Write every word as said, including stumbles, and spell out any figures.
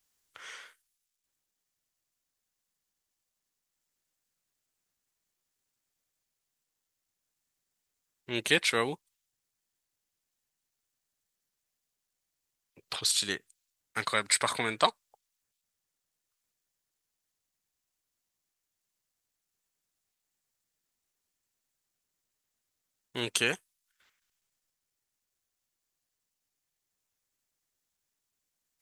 Ok, tu vas où? Trop stylé. Incroyable. Tu pars combien de temps? Ok.